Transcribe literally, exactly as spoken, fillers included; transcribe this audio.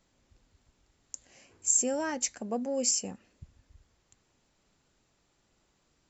силачка бабуси